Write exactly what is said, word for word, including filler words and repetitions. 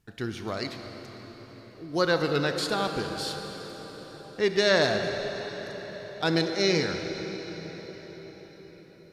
Actor's right. Whatever the next stop is. Hey, Dad, I'm an heir.